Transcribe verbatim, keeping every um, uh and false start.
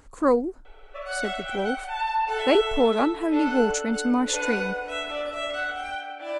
"Cruel," said the dwarf. "They poured unholy water into my stream."